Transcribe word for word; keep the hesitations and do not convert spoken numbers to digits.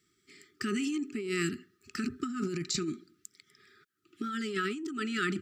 கதையின் பெயர் கற்பக விருட்சம். மாலை ஐந்து மணி ஆடி